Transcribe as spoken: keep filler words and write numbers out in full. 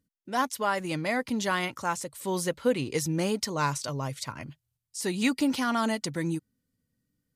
That's why the American Giant Classic Full Zip Hoodie is made to last a lifetime. So you can count on it to bring you